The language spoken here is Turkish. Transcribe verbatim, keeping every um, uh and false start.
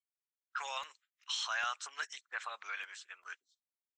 Şu an hayatımda ilk defa böyle bir film duydum.